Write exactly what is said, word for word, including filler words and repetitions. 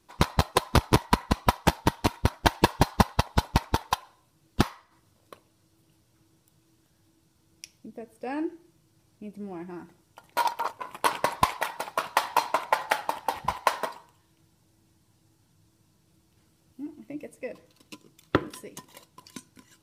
Think that's done? Needs more, huh? I think it's good. Let's see.